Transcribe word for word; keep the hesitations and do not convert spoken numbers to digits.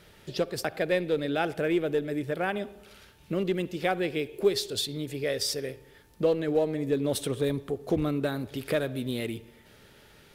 ciò che sta accadendo nell'altra riva del Mediterraneo, non dimenticate che questo significa essere donne e uomini del nostro tempo, comandanti, carabinieri,